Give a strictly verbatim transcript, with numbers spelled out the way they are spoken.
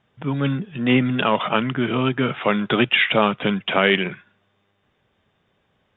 Übungen nehmen auch Angehörige von Drittstaaten teil.